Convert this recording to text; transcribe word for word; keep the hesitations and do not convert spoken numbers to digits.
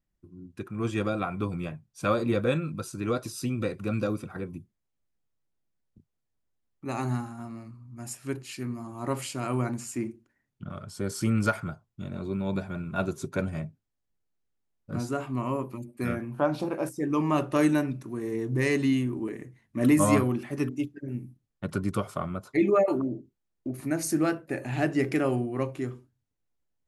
التكنولوجيا بقى اللي عندهم يعني، سواء اليابان، بس دلوقتي الصين بقت جامده قوي في الحاجات دي. لا انا ما سافرتش، ما اعرفش قوي عن الصين. آه، بس هي الصين زحمه يعني، اظن واضح من عدد سكانها يعني. ما بس زحمة اه، بس اه يعني فعلا شرق آسيا اللي هم تايلاند وبالي وماليزيا اه والحتت دي فعلا الحته دي تحفه عامه. حلوة و... وفي نفس الوقت هادية كده وراقية.